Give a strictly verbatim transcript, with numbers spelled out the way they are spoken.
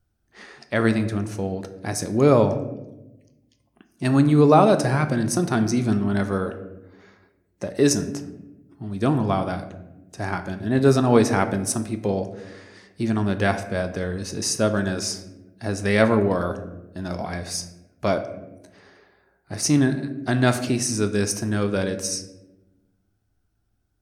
everything to unfold as it will. And when you allow that to happen, and sometimes even whenever that isn't, when we don't allow that to happen, and it doesn't always happen. Some people, even on their deathbed, they're as stubborn as, as they ever were in their lives. But I've seen enough cases of this to know that it's